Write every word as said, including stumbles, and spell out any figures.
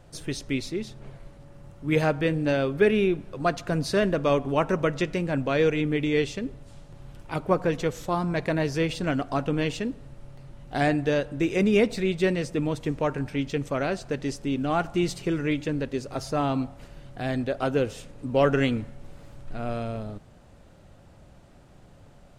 fish species. We have been uh, very much concerned about water budgeting and bioremediation, aquaculture farm mechanization and automation. And uh, the N E H region is the most important region for us. That is the Northeast Hill region, that is Assam and others bordering uh,